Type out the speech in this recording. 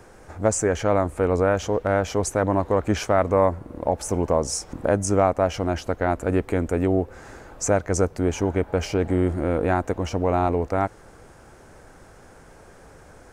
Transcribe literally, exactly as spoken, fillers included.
Veszélyes ellenfél az első, első osztályban, akkor a Kisvárda abszolút az. Edzőváltáson estek át, egyébként egy jó szerkezetű és jó képességű játékosokból álló tár.